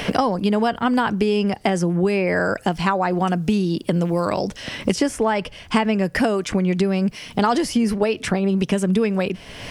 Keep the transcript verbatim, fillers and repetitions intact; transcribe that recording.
oh, you know what? I'm not being as aware of how I want to be in the world. It's just like having a coach when you're doing, and I'll just use weight training because I'm doing weight.